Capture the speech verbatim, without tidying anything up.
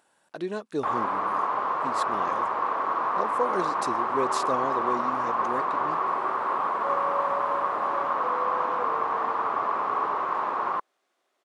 I do not feel hungry now, he smiled. How far is it to the Red Star the way you have directed me?